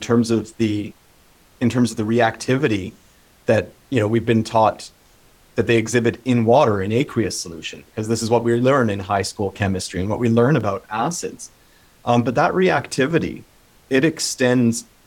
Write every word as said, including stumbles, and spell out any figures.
in terms of the in terms of the reactivity that, you know, we've been taught that they exhibit in water, in aqueous solution, because this is what we learn in high school chemistry and what we learn about acids. Um, but that reactivity, it extends